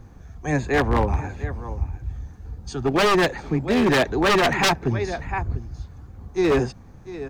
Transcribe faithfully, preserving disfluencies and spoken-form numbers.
man is ever alive. Is ever alive. So the way that we do that, the way that happens, the way that happens is is